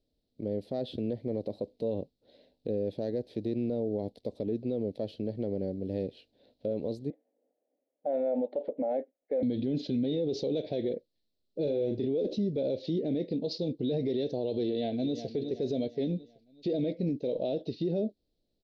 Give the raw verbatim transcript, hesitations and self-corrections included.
ما ينفعش ان احنا نتخطاها. آه، في حاجات في ديننا وفي تقاليدنا ما ينفعش ان احنا ما نعملهاش. فاهم قصدي؟ انا متفق معاك مليون في المية، بس اقول لك حاجة. آه، دلوقتي بقى في اماكن اصلا كلها جاليات عربية، يعني انا سافرت كذا مكان. في اماكن انت لو قعدت فيها